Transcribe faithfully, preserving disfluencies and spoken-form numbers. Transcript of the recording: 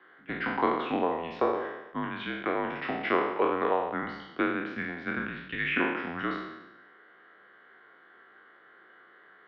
Birçok katkısı olan bir insan. Böylece daha önce çokça adını andığımız kitlelere istediğimizde de bir giriş yapmış olacağız.